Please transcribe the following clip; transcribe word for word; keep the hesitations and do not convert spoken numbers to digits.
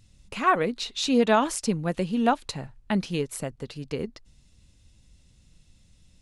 carriage she had asked him whether he loved her, and he had said that he did.